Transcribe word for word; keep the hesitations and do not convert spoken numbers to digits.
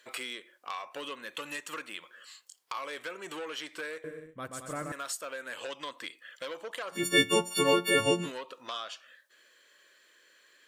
a podobne, to netvrdím. Ale je veľmi dôležité mať správne nastavené hodnoty. Lebo pokiaľ ty hodnot máš